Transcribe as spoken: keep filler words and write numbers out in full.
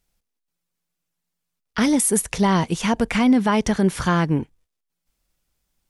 Alles ist klar, ich habe keine weiteren Fragen.